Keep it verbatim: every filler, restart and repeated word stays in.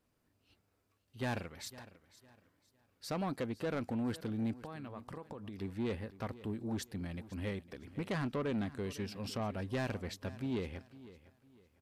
Järvestä. Samoin kävi kerran, kun uistelin, niin painava krokodiliviehe tarttui uistimeeni, kun heitteli. Mikähän todennäköisyys on saada järvestä viehe?